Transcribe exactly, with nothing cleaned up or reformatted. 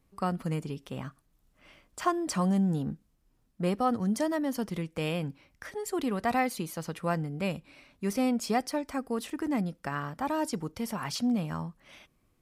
권 보내드릴게요. 천정은님, 매번 운전하면서 들을 땐 큰 소리로 따라할 수 있어서 좋았는데 요샌 지하철 타고 출근하니까 따라하지 못해서 아쉽네요.